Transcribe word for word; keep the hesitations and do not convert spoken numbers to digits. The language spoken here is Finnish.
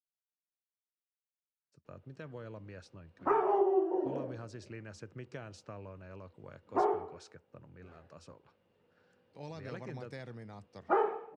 Tota, että miten voi olla mies noin kyllä? Olavihan siis linjassa, että mikään Stallone-elokuva ei ole koskaan koskettanut millään tasolla. Olavi on varmaan Terminaattor.